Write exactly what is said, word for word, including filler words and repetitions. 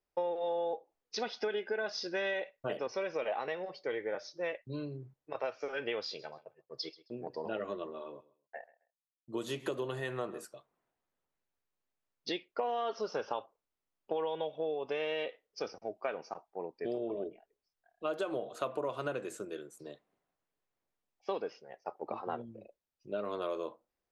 と、自分は一人暮らしで、はい。えっと、それぞれ姉も一人暮らしで、うん。またそれで両親がまた別の地域、うん、元の。なるほど、なるほど。ご実家どの辺なんですか？実家はそうですね、札幌の方で、そうですね、北海道の札幌っていうところにありますね。あ、じゃあもう札幌離れて住んでるんですね。そうですね、札幌から離れて。うん、なるほど、なるほど。